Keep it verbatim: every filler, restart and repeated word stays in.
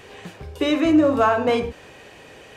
P V Nova made